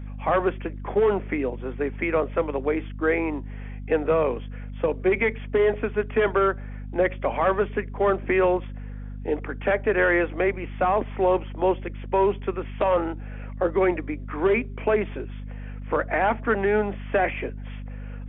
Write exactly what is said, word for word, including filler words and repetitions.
harvested cornfields as they feed on some of the waste grain in those. So big expanses of timber next to harvested cornfields in protected areas, maybe south slopes most exposed to the sun, are going to be great places for afternoon sessions